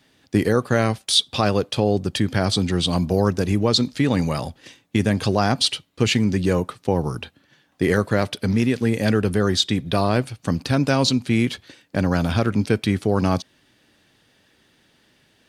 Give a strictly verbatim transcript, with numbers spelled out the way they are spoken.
The aircraft's pilot told the two passengers on board that he wasn't feeling well. He then collapsed, pushing the yoke forward. The aircraft immediately entered a very steep dive from ten thousand feet and around one hundred fifty-four knots.